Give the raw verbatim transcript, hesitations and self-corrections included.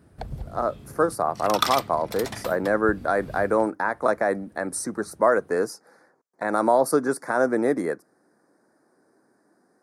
Uh, first off, I don't talk politics. I never, I, I don't act like I am super smart at this. And I'm also just kind of an idiot.